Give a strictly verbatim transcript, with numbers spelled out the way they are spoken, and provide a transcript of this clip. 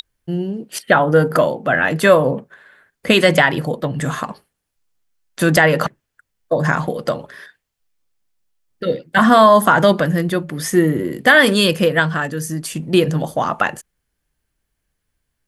嗯，小的狗本来就可以在家里活动就好，就家里的空够它活动。对，然后法斗本身就不是，当然你也可以让它就是去练什么滑板，